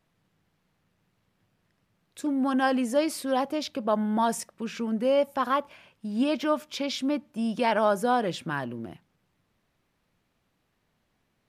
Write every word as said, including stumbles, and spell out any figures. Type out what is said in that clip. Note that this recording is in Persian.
تو مونالیزای صورتش که با ماسک پوشونده فقط یه جفت چشم دیگر آزارش معلومه.